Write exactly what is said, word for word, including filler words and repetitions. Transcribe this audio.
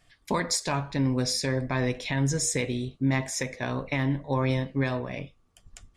Fort Stockton was served by the Kansas City, Mexico and Orient Railway.